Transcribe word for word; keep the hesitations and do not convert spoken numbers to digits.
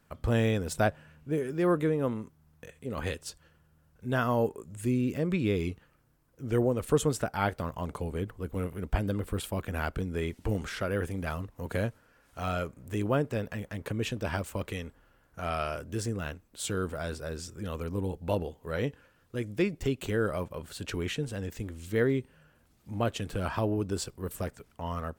a plane, this, that. They, they were giving them, you know, hits. Now, the N B A, they're one of the first ones to act on, on COVID. Like, when, when the pandemic first fucking happened, they, boom, shut everything down, okay? Uh, they went and, and, and commissioned to have fucking uh, Disneyland serve as, as, you know, their little bubble, right? Like, they take care of, of situations, and they think very much into how would this reflect on our